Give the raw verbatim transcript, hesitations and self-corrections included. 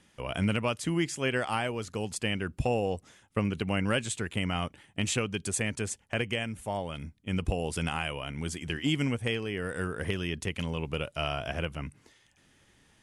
And then about two weeks later, Iowa's gold standard poll from the Des Moines Register came out and showed that DeSantis had again fallen in the polls in Iowa and was either even with Haley or, or Haley had taken a little bit uh, ahead of him.